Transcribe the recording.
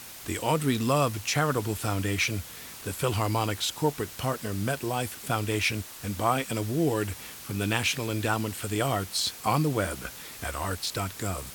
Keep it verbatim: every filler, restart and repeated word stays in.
the Audrey Love Charitable Foundation, the Philharmonic's corporate partner MetLife Foundation, and buy an award from the National Endowment for the Arts on the web at arts dot gov.